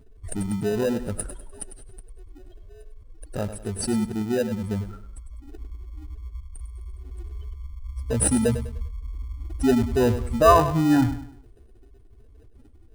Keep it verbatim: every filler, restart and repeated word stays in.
в видеороликах. Так что всем привет, друзья. Спасибо тем, кто ждал меня.